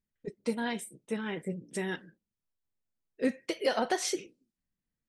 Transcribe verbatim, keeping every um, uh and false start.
売ってない、売ってない、全然。売って、いや、私、